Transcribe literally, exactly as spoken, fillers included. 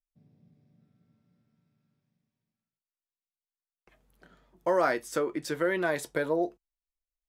Alright, so it's a very nice pedal.